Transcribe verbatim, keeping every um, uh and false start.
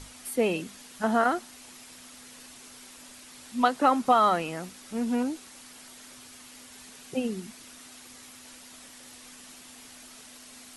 Sei. Aham. Uma campanha. Uhum. Sim.